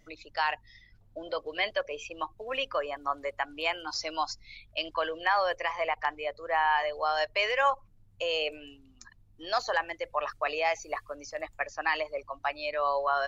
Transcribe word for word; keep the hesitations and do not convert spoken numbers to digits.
publicar un documento que hicimos público y en donde también nos hemos encolumnado detrás de la candidatura de Guado de Pedro, eh, no solamente por las cualidades y las condiciones personales del compañero Guado